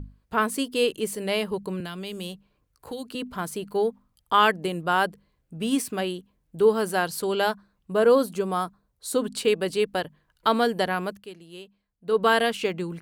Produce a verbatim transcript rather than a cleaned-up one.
फांसी के इस नए हुक्मनामे में खू की फांसी को आठ दिन बाद बीस मई दो हज़ार सोलह बरोज़ जुमा सुबह छः बजे पर अमल दरामद के लिए दोबारा शेड्यूल